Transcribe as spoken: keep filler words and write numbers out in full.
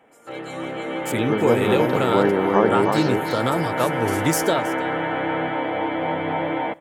Film पळयले उपरांत रातीं न्हिदतना म्हाका भंय दिसता.